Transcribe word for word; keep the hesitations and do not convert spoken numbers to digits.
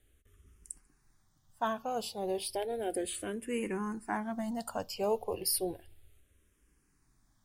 فرق آشنا داشتن و نداشتن تو ایران فرق بین کاتیا و کلثومه.